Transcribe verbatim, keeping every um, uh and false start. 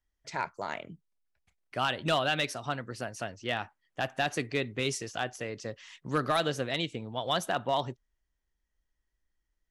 attack line. Got it. No, that makes a hundred percent sense. Yeah, that that's a good basis, I'd say, to regardless of anything. Once that ball hits